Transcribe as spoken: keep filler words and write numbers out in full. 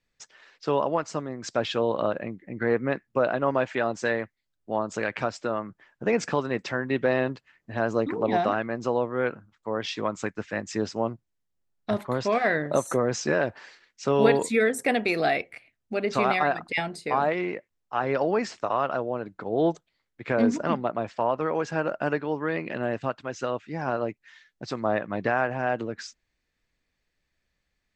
So I want something special uh, en engravement, but I know my fiance wants like a custom, I think it's called an eternity band. It has like oh, little yeah. diamonds all over it. Of course, she wants like the fanciest one. Of, of course. course. Of course, yeah. So what's yours going to be like? What did so you narrow I, it down to? I I always thought I wanted gold because mm-hmm. I don't know, my, my father always had a, had a gold ring, and I thought to myself, yeah, like that's what my my dad had. It looks